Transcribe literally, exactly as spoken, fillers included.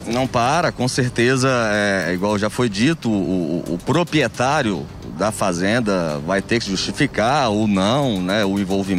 Não para, com certeza, é, igual já foi dito, o, o, o proprietário da fazenda vai ter que justificar ou não, né, o envolvimento